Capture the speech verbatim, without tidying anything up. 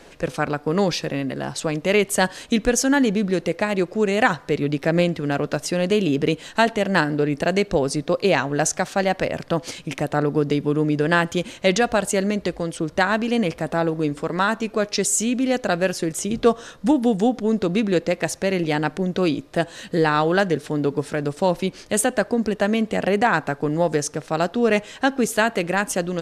Per farla conoscere nella sua interezza, il personale bibliotecario curerà periodicamente una rotazione dei libri, alternandoli tra deposito e aula a scaffale aperto. Il catalogo dei volumi donati è già parzialmente consultabile nel catalogo informatico accessibile attraverso il sito w w w punto biblioteca sperelliana punto it. L'aula del Fondo Goffredo Fofi è stata completamente arredata con nuove scaffalature acquistate grazie ad uno